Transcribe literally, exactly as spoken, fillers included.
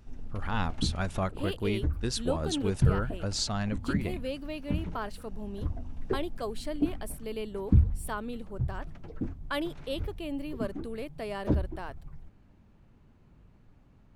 Perhaps, I thought quickly, this was with her a sign of greeting. वेगवेगळी पार्श्वभूमी आणि कौशल्ये असलेले लोक सामील होतात आणि एककेंद्री वर्तुळे तयार करतात.